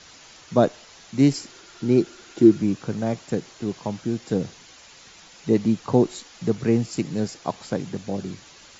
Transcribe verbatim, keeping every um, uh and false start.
but this need to be connected to a computer that decodes the brain signals outside the body.